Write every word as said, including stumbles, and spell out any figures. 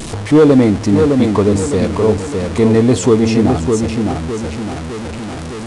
più elementi nel picco del ferro che nelle sue vicinanze.